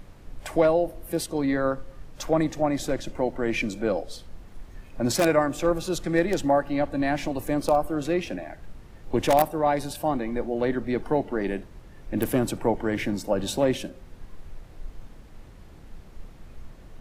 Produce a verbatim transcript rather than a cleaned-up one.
twelve fiscal year twenty twenty-six appropriations bills. And the Senate Armed Services Committee is marking up the National Defense Authorization Act, which authorizes funding that will later be appropriated in defense appropriations legislation.